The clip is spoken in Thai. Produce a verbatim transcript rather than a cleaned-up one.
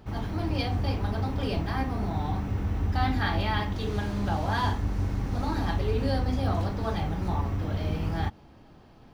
แต่ถ้ามันมีเอฟเฟกต์มันก็ต้องเปลี่ยนได้ป่ะหมอการหายากินมันแบบว่ามันต้องหาไปเรื่อยๆไม่ใช่หรอว่าตัวไหนมันเหมาะกับตัวเองอะ